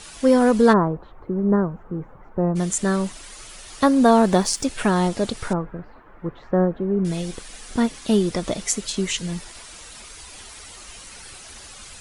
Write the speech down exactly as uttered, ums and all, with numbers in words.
We are obliged to renounce these experiments now, and are thus deprived of the progress which surgery made by aid of the executioner.